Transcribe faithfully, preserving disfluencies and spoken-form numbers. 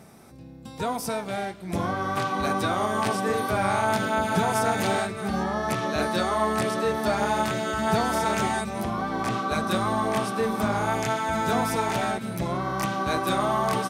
Danse avec moi, la danse des vagues. Danse avec moi, la danse des vagues. Danse avec moi, la danse des vagues. Danse avec moi, la danse.